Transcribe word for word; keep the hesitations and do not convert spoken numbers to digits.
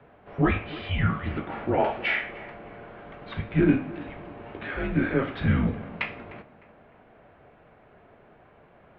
right here in the crotch. To get it, you kind of have to